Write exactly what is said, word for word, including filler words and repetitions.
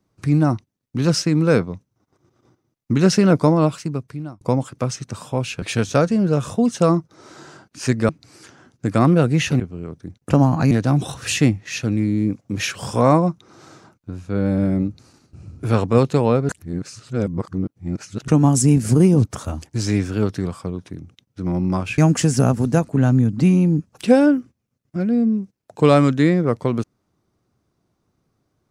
פינה, בלי לשים לב. בלי לשים לב, כל מה הלכתי בפינה, כל מה חיפשתי את החושך. כשיצאתי עם זה החוצה, זה גם, זה גם להרגיש שאני בריאותי. כלומר, אני אדם חופשי, שאני משוחרר, ו... והרבה יותר אוהב את זה. כלומר, זה עברי אותך. זה עברי אותי לחלוטין. זה ממש... יום כשזו עבודה, כולם יודעים. כן, כולם יודעים, והכל בסדר.